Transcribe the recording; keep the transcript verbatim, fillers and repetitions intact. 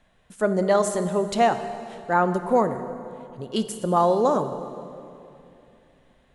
From the Nelson Hotel, round the corner, and he eats them all alone.